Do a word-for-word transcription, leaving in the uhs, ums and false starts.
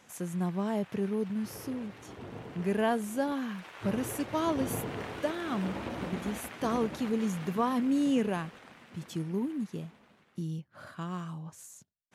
сознавая природную суть. Гроза просыпалась там, где сталкивались два мира — Пятилунье и хаос.